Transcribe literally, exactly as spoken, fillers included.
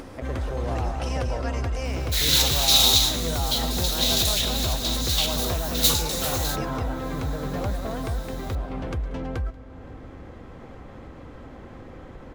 余計を呼ばれて、